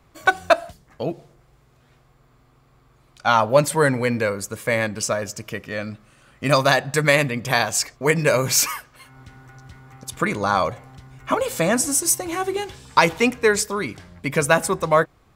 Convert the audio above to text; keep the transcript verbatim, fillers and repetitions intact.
Oh. Ah, once we're in Windows, the fan decides to kick in. You know, that demanding task. Windows. It's pretty loud. How many fans does this thing have again? I think there's three, because that's what the market